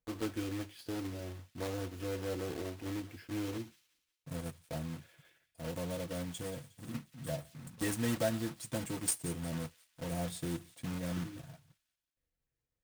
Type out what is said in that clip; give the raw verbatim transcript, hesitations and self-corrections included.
da görmek isterim yani. Bayağı güzel yerler olduğunu düşünüyorum. Evet, ben oralara bence ya gezmeyi bence cidden çok istiyorum. Hani orada her şey, tüm yani